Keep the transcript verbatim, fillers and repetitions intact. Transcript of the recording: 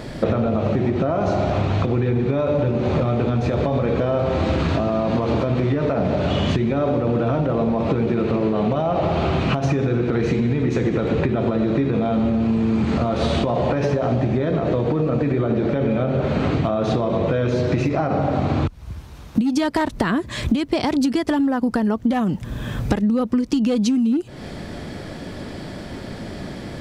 Dan aktivitas, kemudian juga dengan siapa mereka uh, melakukan kegiatan, sehingga mudah-mudahan dalam waktu yang tidak terlalu lama hasil dari tracing ini bisa kita tindak lanjuti dengan uh, swab test ya antigen ataupun nanti dilanjutkan dengan uh, swab test P C R. Di Jakarta, D P R juga telah melakukan lockdown per dua puluh tiga Juni.